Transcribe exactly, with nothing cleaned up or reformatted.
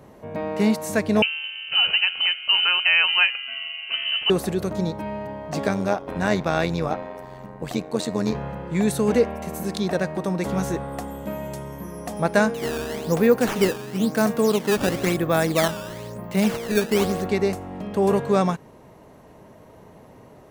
転出先のをするときに時間がない場合には、お引っ越し後に郵送で手続きいただくこともできます。また、延岡市で印鑑登録をされている場合は、転出予定日付で登録はま